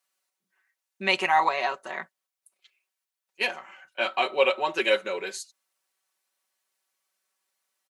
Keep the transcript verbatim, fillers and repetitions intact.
making our way out there. Yeah. Uh, I, what one thing I've noticed